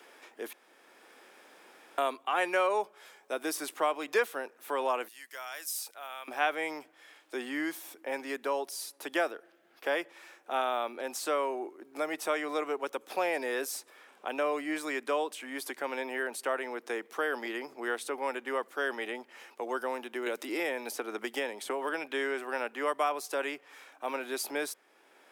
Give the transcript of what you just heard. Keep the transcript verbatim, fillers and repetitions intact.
If um, I know that this is probably different for a lot of you guys, um, having the youth and the adults together, okay? Um, and so let me tell you a little bit what the plan is. I know usually adults are used to coming in here and starting with a prayer meeting. We are still going to do our prayer meeting, but we're going to do it at the end instead of the beginning. So what we're going to do is we're going to do our Bible study. I'm going to dismiss